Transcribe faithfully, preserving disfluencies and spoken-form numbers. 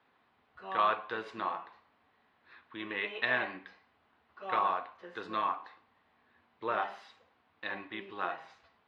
God, God does not. We may end. God does not. Bless and be blessed.